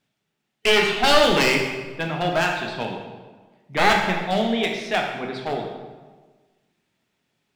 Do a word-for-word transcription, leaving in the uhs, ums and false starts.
is holy, then the whole batch is holy. God can only accept what is holy.